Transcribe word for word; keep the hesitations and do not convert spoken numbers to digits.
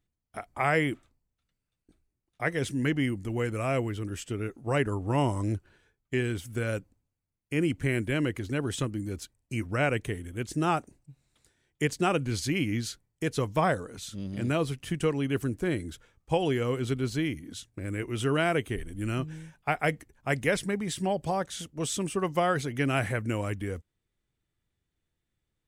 I, I guess maybe the way that I always understood it, right or wrong, is that any pandemic is never something that's eradicated. It's not, it's not a disease. It's a virus, mm-hmm. and those are two totally different things. Polio is a disease, and it was eradicated, you know. Mm-hmm. I, I I guess maybe smallpox was some sort of virus. Again, I have no idea.